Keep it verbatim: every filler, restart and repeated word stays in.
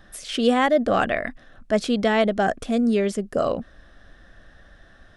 She had a daughter, but she died about ten years ago.